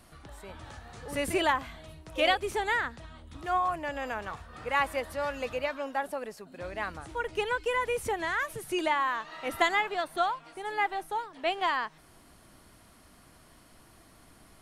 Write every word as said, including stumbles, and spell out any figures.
Sí. Cecilia, ¿quiere adicionar? No, no, no, no, no. Gracias, yo le quería preguntar sobre su programa. ¿Por qué no quiere adicionar, Cecilia? ¿Está nervioso? ¿Tiene nervioso? Venga.